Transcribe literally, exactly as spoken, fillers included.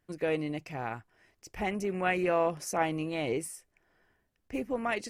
going in a car. Depending where your signing is, people might just